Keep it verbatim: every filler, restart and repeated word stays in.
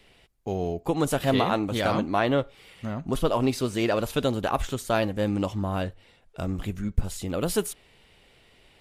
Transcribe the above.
Oh, gucken wir uns nachher okay. mal an, was ja. ich damit meine. Ja. Muss man auch nicht so sehen, aber das wird dann so der Abschluss sein, da werden wir nochmal ähm, Revue passieren. Aber das ist jetzt